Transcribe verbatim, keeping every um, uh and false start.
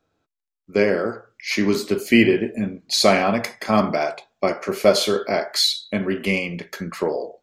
There, she was defeated in psionic combat by Professor X and regained control.